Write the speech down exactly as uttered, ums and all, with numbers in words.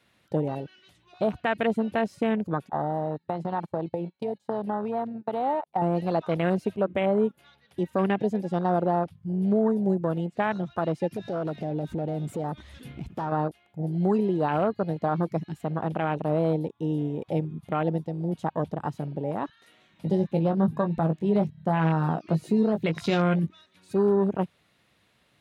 tutorial. Esta presentación, como acabo de mencionar, fue el veintiocho de noviembre en el Ateneo Enciclopédico y fue una presentación, la verdad, muy, muy bonita. Nos pareció que todo lo que habló Florencia estaba muy ligado con el trabajo que hacemos en Raval Rebel y en probablemente muchas otras asambleas. Entonces queríamos compartir esta, pues, su reflexión, sus